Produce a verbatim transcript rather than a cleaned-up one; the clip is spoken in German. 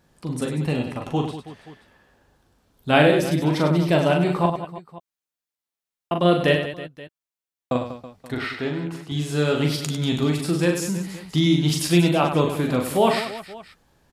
unser Internet kaputt. Leider ist die Botschaft nicht ganz angekommen, aber der gestimmt, diese Richtlinie durchzusetzen, die nicht zwingend Uploadfilter vorschreibt,